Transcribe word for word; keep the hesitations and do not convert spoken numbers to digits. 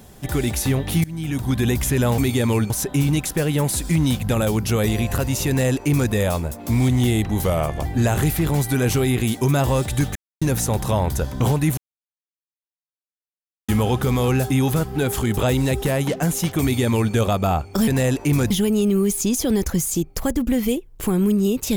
Collection qui unit le goût de l'excellent Mega Malls et une expérience unique dans la haute joaillerie traditionnelle et moderne. Mounier et Bouvard, la référence de la joaillerie au Maroc depuis mille neuf cent trente. Rendez-vous du Morocco Mall et au vingt-neuf rue Brahim Nakai ainsi qu'au Mega Mall de Rabat. Et mod- Joignez-nous aussi sur notre site w w w point mounier tiret